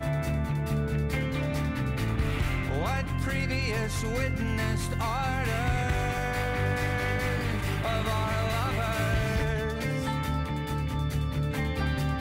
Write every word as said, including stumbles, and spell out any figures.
What previous witnessed ardor of our lovers